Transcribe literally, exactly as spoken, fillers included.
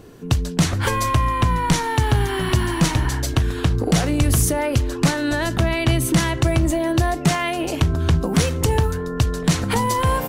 What do you say when the greatest night brings in the day? We do have